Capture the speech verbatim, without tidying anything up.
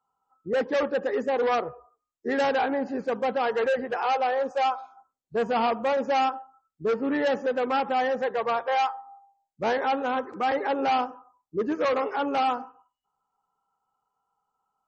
ya kyautata isarwar, tsira da aminci sabbata a gare shi da alayensa da sahabbansa da zuriyarsa da matayensa gaba ɗaya. Bayan Allah, bayan Allah, mu ji tsoron Allah